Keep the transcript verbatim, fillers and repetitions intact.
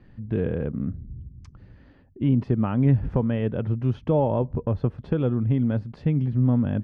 et, øh, en til mange format. Altså du står op, og så fortæller du en hel masse ting, ligesom om at